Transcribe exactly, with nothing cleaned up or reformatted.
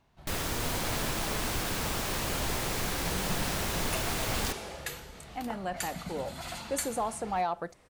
And then let that cool. This is also my opportunity